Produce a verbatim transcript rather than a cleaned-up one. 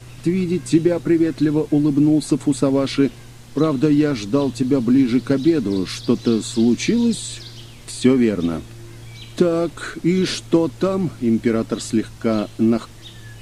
«Видеть тебя», — приветливо улыбнулся Фусаваши. «Правда, я ждал тебя ближе к обеду. Что-то случилось?» «Все верно». «Так, и что там?» — император слегка нахмурился.